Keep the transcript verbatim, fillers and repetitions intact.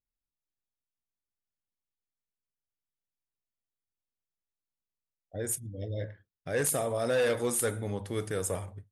هيصعب عليا هيصعب عليا غزك بمطوتي يا صاحبي.